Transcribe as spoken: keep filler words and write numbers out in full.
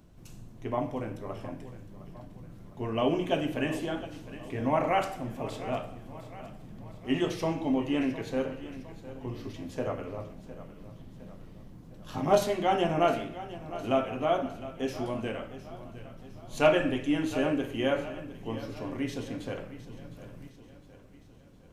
que van por entre la gente, con la única diferencia que no arrastran falsedad. Ellos son como tienen que ser, con su sincera verdad. Jamás engañan a nadie, la verdad es su bandera. Saben de quién se han de fiar con su sonrisa sincera.